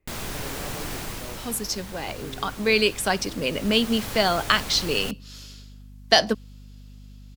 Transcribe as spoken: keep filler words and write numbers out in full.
positive way, which really excited me, and it made me feel actually that the